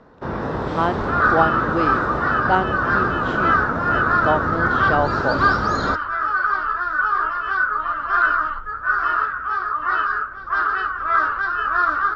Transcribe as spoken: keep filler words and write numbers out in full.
Han Guangwei, Tan Kim Ching, and Thomas Shelford.